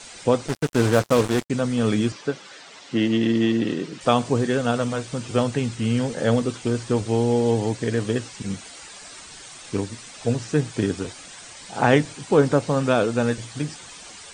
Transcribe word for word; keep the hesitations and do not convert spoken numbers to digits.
Pode ter certeza, já salvei aqui na minha lista. E tá uma correria danada, mas quando tiver um tempinho, é uma das coisas que eu vou, vou querer ver sim. Eu, com certeza. Aí, pô, a gente tá falando da, da Netflix.